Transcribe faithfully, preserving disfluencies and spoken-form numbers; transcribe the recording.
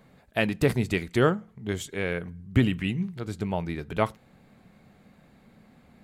En die technisch directeur, dus uh, Billy Beane, dat is de man die dat bedacht.